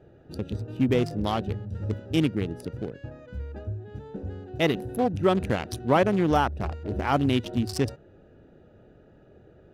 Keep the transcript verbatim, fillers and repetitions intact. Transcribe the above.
such as Cubase and Logic, with integrated support. Edit full drum tracks right on your laptop without an H D system.